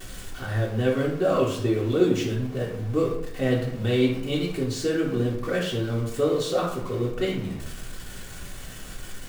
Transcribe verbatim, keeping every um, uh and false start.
I have never indulged the illusion that the book had made any considerable impression on philosophical opinion.